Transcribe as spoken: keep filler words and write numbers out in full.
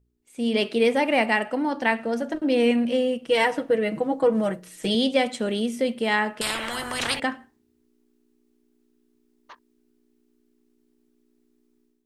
Si le quieres agregar como otra cosa, también eh, queda súper bien como con morcilla, chorizo y queda, queda muy, muy rica.